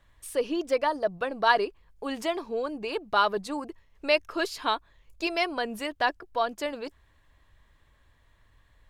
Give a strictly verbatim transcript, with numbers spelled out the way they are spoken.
ਸਹੀ ਜਗ੍ਹਾ ਲੱਭਣ ਬਾਰੇ ਉਲਝਣ ਹੋਣ ਦੇ ਬਾਵਜੂਦ, ਮੈਂ ਖੁਸ਼ ਹਾਂ ਕੀ ਮੈਂ ਮੰਜ਼ਿਲ ਤੱਕ ਪਹੁੰਚਣ ਵਿੱਚ